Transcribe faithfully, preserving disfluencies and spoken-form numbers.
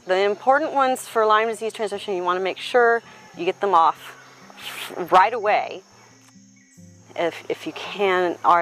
The important ones for Lyme disease transmission, you want to make sure you get them off right away. If, if you can, are